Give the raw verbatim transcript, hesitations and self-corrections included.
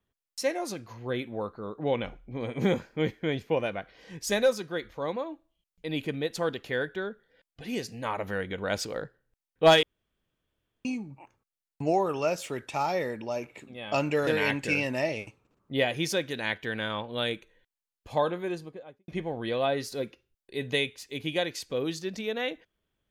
Sandoval's a great worker. Well, no. Let me pull that back. Sandoval's a great promo, and he commits hard to character, but he is not a very good wrestler. Like, he more or less retired, like, yeah, under an N T N A. Yeah, he's like an actor now. Like, part of it is because I think people realized, like, it, they it, he got exposed in T N A,